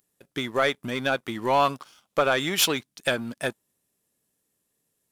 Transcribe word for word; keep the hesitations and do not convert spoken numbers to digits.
be right, may not be wrong, but I usually am at